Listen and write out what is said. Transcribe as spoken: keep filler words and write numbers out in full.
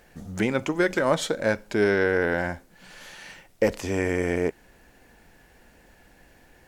Mener du virkelig også, at, øh, at øh,